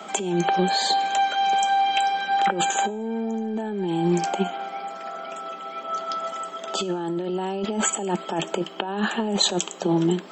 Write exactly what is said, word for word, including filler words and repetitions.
tiempos profundamente, llevando el aire hasta la parte baja de su abdomen.